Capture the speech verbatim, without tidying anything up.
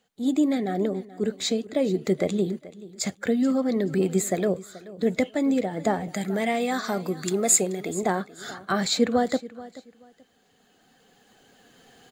ಈ ದಿನ ನಾನು ಕುರುಕ್ಷೇತ್ರ ಯುದ್ಧದಲ್ಲಿ ಚಕ್ರವ್ಯೂಹವನ್ನು ಭೇದಿಸಲು ದೊಡ್ಡಪ್ಪಂದಿರಾದ ಧರ್ಮರಾಯ ಹಾಗೂ ಭೀಮಸೇನರಿಂದ ಆಶೀರ್ವಾದ